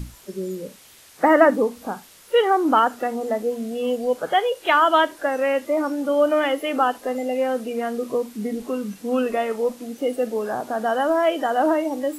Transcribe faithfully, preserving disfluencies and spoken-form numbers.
ये पहला जोक था। फिर हम बात करने लगे, ये वो पता नहीं क्या बात कर रहे थे, हम दोनों ऐसे ही बात करने लगे और दिव्यांगु को बिल्कुल भूल गए। वो पीछे से बोल रहा था, दादा भाई दादा भाई। हमने